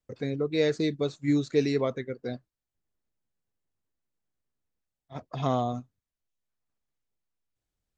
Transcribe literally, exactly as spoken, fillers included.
करते हैं लोग, ये ऐसे ही बस व्यूज के लिए बातें करते हैं। हाँ हाँ